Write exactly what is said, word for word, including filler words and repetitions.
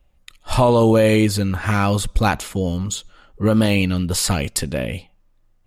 Holloways and house platforms remain on the site today.